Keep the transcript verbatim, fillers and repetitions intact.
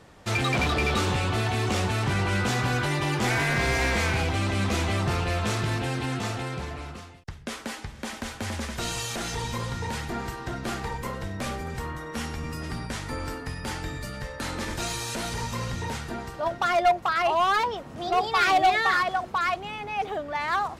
ลงไปลงไปโอ้ยมีที่ไหนลงไปลงไปนี่นี่ถึงแล้ว